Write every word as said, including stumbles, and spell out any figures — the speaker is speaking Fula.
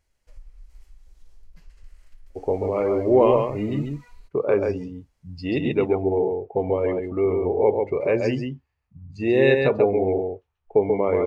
Komayo one to Asie, J bongo Komayo Fleur up to Asie, J bongo Komayo